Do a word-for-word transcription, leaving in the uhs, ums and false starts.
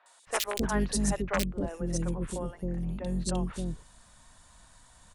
Several times his head dropped low as if it were falling, and he dozed off.